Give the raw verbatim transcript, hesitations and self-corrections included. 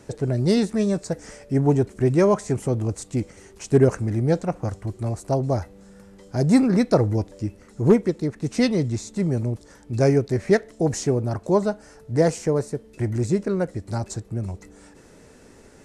Естественно, не изменится и будет в пределах семисот двадцати четырёх миллиметров ртутного столба. один литр водки, выпитый в течение десяти минут, дает эффект общего наркоза, длящегося приблизительно пятнадцать минут.